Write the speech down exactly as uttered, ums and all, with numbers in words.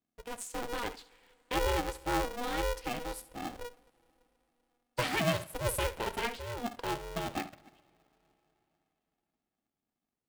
That's so much. And then it was for one tablespoon. That's actually